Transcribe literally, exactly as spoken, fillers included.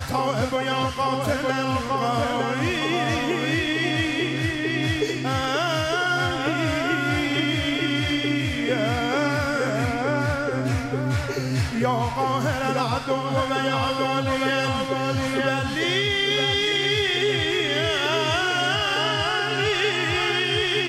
صاحب يا قاتل الغاوي يا قاهر العدو ويا ظالم بلي